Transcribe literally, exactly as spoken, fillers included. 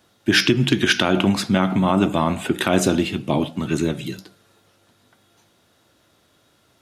Bestimmte Gestaltungsmerkmale waren für kaiserliche Bauten reserviert.